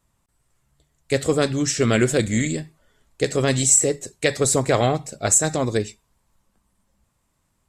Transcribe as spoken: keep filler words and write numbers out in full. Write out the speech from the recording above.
quatre-vingt-douze chemin Le Faguille, quatre-vingt-dix-sept, quatre cent quarante à Saint-André